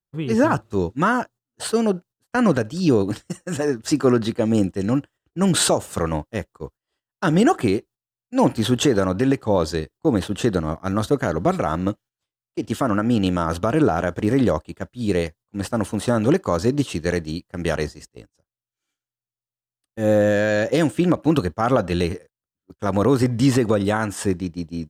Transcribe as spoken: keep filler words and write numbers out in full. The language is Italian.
Capito? Esatto, ma sono stanno da Dio psicologicamente, non non soffrono, ecco. A meno che non ti succedano delle cose come succedono al nostro caro Balram, che ti fanno una minima sbarellare, aprire gli occhi, capire come stanno funzionando le cose e decidere di cambiare esistenza. Eh, è un film appunto che parla delle clamorose diseguaglianze di, di, di